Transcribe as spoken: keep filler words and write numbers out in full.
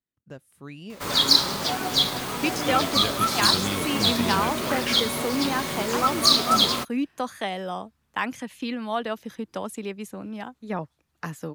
the free. Heute dürfen wir Gast sein im Garten in der Sonja Keller, im Kräuterkeller. Danke vielmals, dass ich heute da sein, liebe Sonja. Ja, also